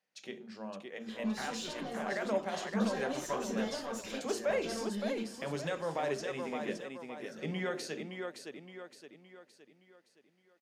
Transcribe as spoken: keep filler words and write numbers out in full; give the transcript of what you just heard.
getting drunk and, and pastors, I got no pastor that to a space, to a space, and was never invited to anything again. In New York City, in New York City, in New York City, in New York City, in New York City, in New York City.